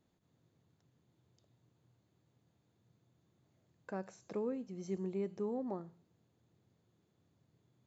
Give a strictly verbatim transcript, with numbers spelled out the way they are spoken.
как строить в земле дома